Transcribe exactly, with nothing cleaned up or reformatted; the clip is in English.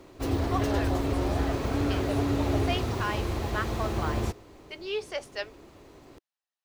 Save time, map online. The new system